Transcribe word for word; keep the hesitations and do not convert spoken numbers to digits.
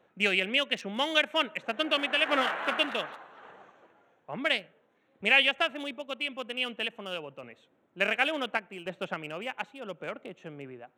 Digo, ¿y el mío que es un Mongerphone? ¿Está tonto mi teléfono? ¿Está tonto? Hombre, mira, yo hasta hace muy poco tiempo tenía un teléfono de botones. Le regalé uno táctil de estos a mi novia. Ha sido lo peor que he hecho en mi vida.